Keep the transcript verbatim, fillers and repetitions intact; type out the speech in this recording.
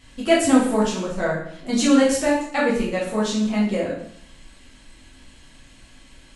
He gets no fortune with her, and she will expect everything that fortune can give.